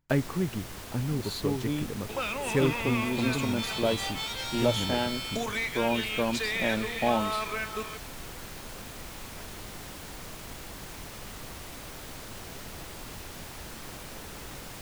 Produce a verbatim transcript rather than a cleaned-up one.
ꯑꯩꯈꯣꯏꯒꯤ ꯑꯅꯧꯕ ꯄ꯭ꯔꯣꯖꯦꯛꯀꯤꯗꯃꯛ ꯁꯦꯜ ꯊꯨꯝ instruments like lush hand, bronze drums and horns.